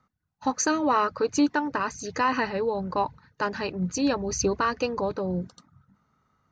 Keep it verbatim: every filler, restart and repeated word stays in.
學生話佢知登打士街係喺旺角，但係唔知有冇小巴經嗰度